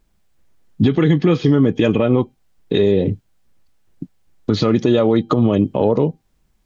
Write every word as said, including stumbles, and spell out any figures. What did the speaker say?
Yo, por ejemplo, sí me metí al rango, eh, pues ahorita ya voy como en oro,